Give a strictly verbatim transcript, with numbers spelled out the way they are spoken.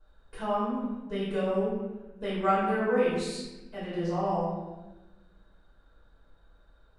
Come, they go, they run their race, and it is all.